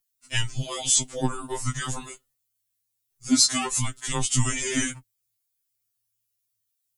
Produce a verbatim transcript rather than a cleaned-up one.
and loyal supporter of the government. This conflict comes to a head